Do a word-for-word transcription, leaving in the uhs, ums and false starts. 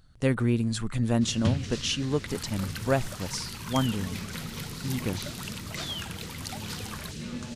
Their greetings were conventional, but she looked at him, breathless, wondering, eager.